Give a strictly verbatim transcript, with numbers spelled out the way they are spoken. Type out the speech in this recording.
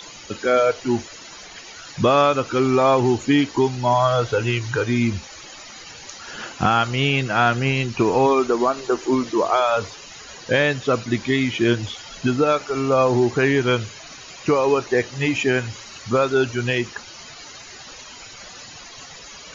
wabarakatuh. Barakallahu fikum ma salim kareem. Ameen, Ameen to all the wonderful du'as and supplications. Jazakallahu khairan to our technician, Brother Junaid.